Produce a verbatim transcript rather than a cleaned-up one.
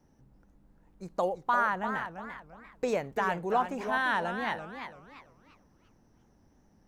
อีโต๊ะป้านั่นน่ะเปลี่ยนจานกูรอบที่ห้าแล้วเนี่ย